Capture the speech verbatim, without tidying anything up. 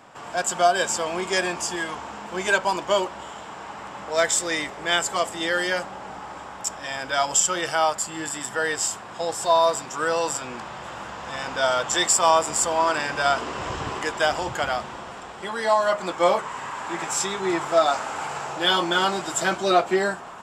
that's about it. So when we get into, when we get up on the boat, we'll actually mask off the area, and uh, we'll show you how to use these various hole saws and drills and, and uh, jigsaws and so on, and uh, we'll get that hole cut out. Here we are up in the boat. You can see we've uh, now mounted the template up here.